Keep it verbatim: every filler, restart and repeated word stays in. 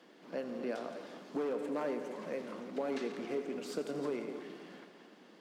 and their way of life and why they behave in a certain way.